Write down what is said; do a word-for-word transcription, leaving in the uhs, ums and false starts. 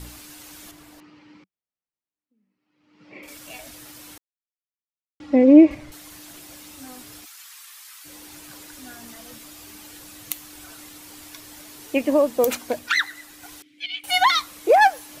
Ready? No. Come on, Maddie. You have to hold both. But